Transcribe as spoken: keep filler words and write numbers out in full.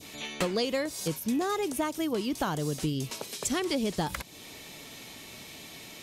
But later, it's not exactly what you thought it would be. Time to hit the